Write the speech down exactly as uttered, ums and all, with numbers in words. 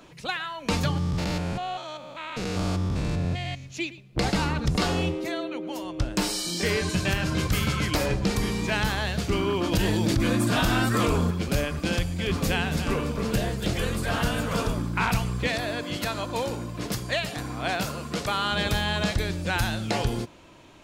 Clown, we don't cheap. I got a son killed a woman. It's a nasty feeling. Good times roll. Let the good times roll. Let the good times roll. Let the good times roll. I don't care if you're young or old. Yeah, everybody let the good times roll.